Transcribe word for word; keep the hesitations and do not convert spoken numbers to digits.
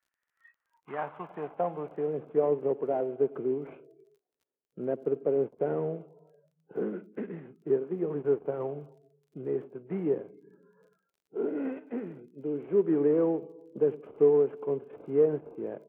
E a Associação dos Silenciosos Operários da Cruz, na preparação e realização, neste dia do jubileu das pessoas com deficiência